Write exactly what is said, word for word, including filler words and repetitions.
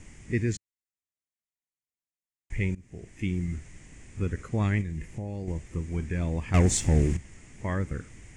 It is a painful theme, the decline and fall of the Waddell household, farther